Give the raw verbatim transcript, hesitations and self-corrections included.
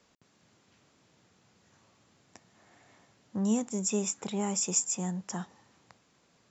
нет здесь три ассистента